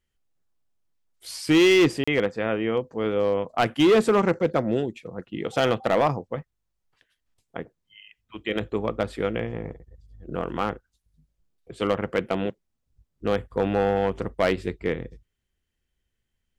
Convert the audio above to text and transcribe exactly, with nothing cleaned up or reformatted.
Sí, sí, gracias a Dios puedo. Aquí eso lo respetan mucho, aquí, o sea, en los trabajos, pues. Aquí tú tienes tus vacaciones normal, eso lo respetan mucho. No es como otros países que,